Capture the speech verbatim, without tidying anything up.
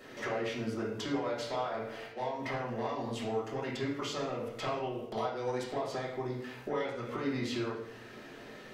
Is that two oh X five long-term loans were twenty-two percent of total liabilities plus equity, whereas the previous year